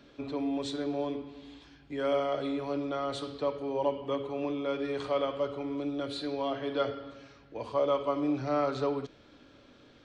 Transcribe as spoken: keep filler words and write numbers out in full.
أنتم مسلمون. يا أيها الناس اتقوا ربكم الذي خلقكم من نفس واحدة وخلق منها زوجها